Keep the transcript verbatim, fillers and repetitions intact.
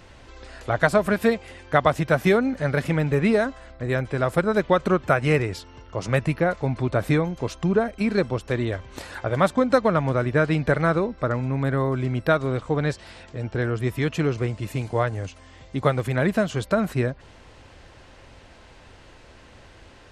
La casa ofrece capacitación en régimen de día mediante la oferta de cuatro talleres: cosmética, computación, costura y repostería. Además cuenta con la modalidad de internado para un número limitado de jóvenes entre los dieciocho y los veinticinco años. Y cuando finalizan su estancia,